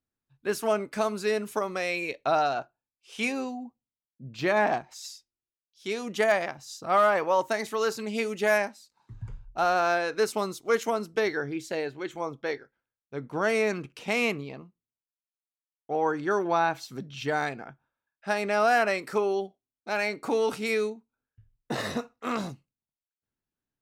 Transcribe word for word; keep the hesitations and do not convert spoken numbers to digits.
This one comes in from a uh, Hugh Jass. Hugh Jass. All right. Well, thanks for listening, Hugh Jass. Uh, this one's, which one's bigger? He says, which one's bigger? The Grand Canyon or your wife's vagina? Hey, now that ain't cool. That ain't cool, Hugh.